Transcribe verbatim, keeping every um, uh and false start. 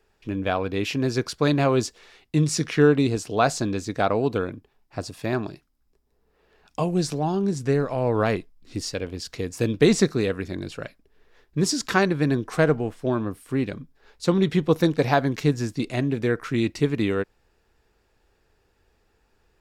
And Invalidation has explained how his insecurity has lessened as he got older and has a family. Oh, as long as they're all right, he said of his kids, then basically everything is right. And this is kind of an incredible form of freedom. So many people think that having kids is the end of their creativity or